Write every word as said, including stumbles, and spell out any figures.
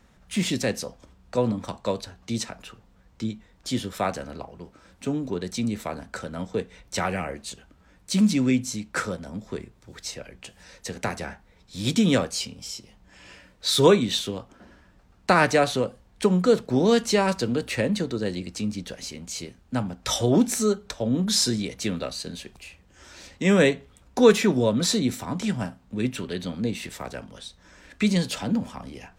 继续在走高能耗、高产、低产出、低技术发展的老路，中国的经济发展可能会戛然而止，经济危机可能会不期而至，这个大家一定要清晰。所以说大家说整个国家整个全球都在这个经济转型期，那么投资同时也进入到深水区。因为过去我们是以房地产为主的一种内需发展模式，毕竟是传统行业，